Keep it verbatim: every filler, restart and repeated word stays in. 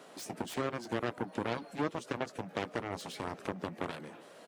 instituciones, guerra cultural y otros temas que impactan a la sociedad contemporánea.